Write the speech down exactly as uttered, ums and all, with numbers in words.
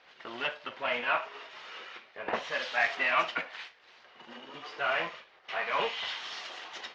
to lift the plane up and then set it back down. Each time I don't.